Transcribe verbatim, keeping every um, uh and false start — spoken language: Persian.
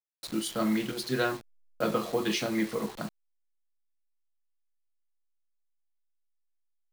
دوستان می‌دزدیدن و به خودشان می‌فروختن.